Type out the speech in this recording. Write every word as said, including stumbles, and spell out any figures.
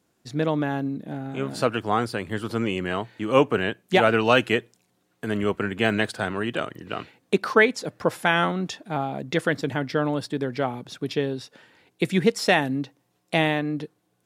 These middlemen. Uh, you have a subject line saying, here's what's in the email. You open it. Yep. You either like it, and then you open it again next time, or you don't. You're done. It creates a profound uh, difference in how journalists do their jobs, which is if you hit send and